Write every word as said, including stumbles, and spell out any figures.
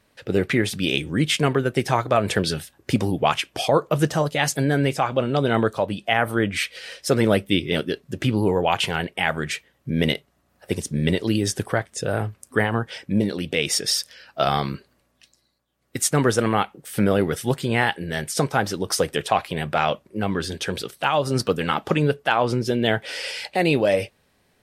But there appears to be a reach number that they talk about in terms of people who watch part of the telecast. And then they talk about another number called the average, something like the, you know, the, the people who are watching on an average minute. I think it's minutely is the correct uh, grammar, minutely basis. Um, it's numbers that I'm not familiar with looking at. And then sometimes it looks like they're talking about numbers in terms of thousands, but they're not putting the thousands in there. Anyway,